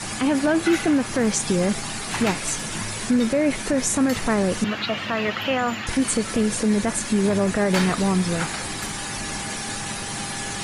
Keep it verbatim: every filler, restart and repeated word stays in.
I have loved you from the first, dear. Yes, from the very first summer twilight in which I saw your pale, pensive face in the dusky little garden at Wandsworth.